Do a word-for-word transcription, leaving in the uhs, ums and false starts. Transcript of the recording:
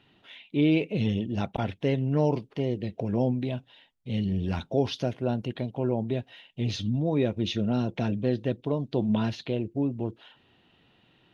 Y eh, la parte norte de Colombia, en la costa atlántica en Colombia, es muy aficionada, tal vez de pronto más que el fútbol